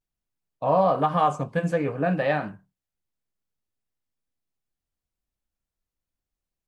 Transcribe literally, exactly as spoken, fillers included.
اه، لها عاصمتين زي هولندا يعني.